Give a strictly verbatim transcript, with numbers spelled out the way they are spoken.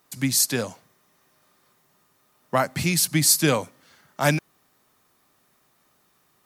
be still. Right? Peace be still. I know